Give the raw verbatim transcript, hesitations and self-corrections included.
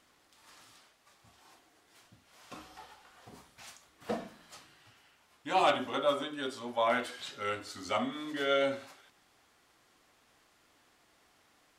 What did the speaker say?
Ja, die Bretter sind jetzt soweit äh, zusammenge